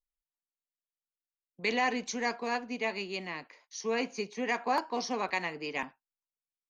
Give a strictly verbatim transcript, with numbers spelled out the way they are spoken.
Belar itxurakoak dira gehienak, zuhaitz itxurakoak oso bakanak dira.